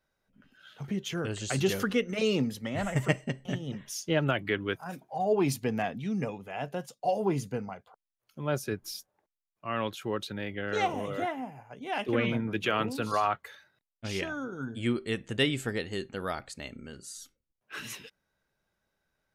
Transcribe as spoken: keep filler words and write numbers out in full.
Don't be a jerk. Just I just joke. forget names, man. I forget names. Yeah, I'm not good with. I've always been that. You know that. That's always been my problem. Unless it's Arnold Schwarzenegger yeah, or yeah, yeah, I Dwayne the Johnson those. Rock. Oh yeah. Sure. You it, the day you forget his, the Rock's name is